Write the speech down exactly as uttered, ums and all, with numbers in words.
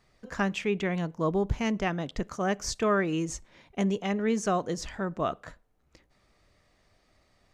the country during a global pandemic to collect stories, and the end result is her book.